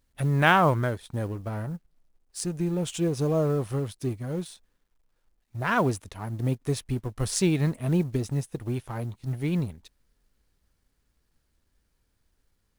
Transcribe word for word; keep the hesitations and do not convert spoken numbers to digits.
"And now, most noble Baron," said the illustrious Hilaro Frosticos, "now is the time to make this people proceed in any business that we find convenient."